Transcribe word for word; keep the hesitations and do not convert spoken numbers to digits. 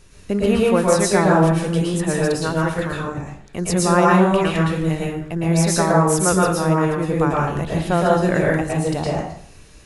Then came forth Sir Gawain from the king's host and offered combat. And Sir Lionel encountered with him, and there Sir Gawain smote Sir Lionel through the body, that he fell to the earth as dead.